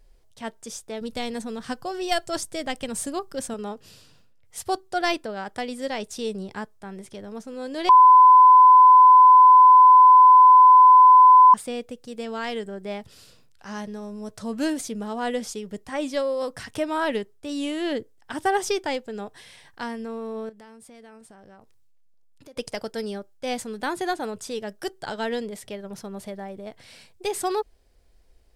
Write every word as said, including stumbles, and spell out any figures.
キャッチしてみたいな、その運び屋としてだけのすごくそのスポットライトが当たりづらい地位にあったんですけども、その濡れ個性的でワイルドで、あのもう飛ぶし回るし舞台上を駆け回るっていう新しいタイプの、あの男性ダンサーが出てきたことによって、その男性ダンサーの地位がぐっと上がるんですけれども、その世代ででその